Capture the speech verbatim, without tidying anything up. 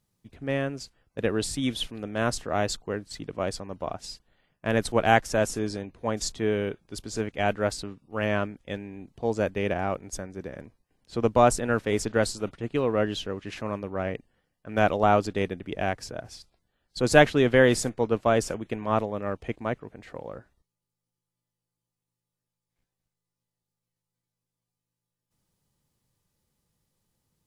commands that it receives from the master I squared C device on the bus. And it's what accesses and points to the specific address of RAM and pulls that data out and sends it in. So the bus interface addresses the particular register, which is shown on the right, and that allows the data to be accessed. So it's actually a very simple device that we can model in our P I C microcontroller.